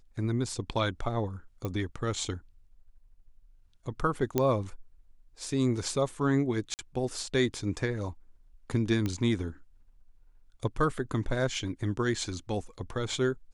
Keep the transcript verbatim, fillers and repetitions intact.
and the misapplied power of the oppressor. A perfect love, seeing the suffering which both states entail, condemns neither. A perfect compassion embraces both oppressor